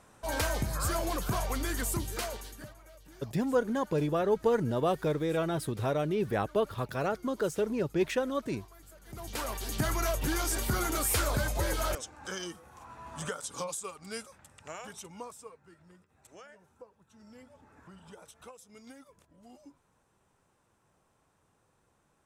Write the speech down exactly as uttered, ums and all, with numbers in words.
મધ્યમ વર્ગના પરિવારો પર નવા કરવેરાના સુધારાની વ્યાપક હકારાત્મક અસરની અપેક્ષા નહોતી.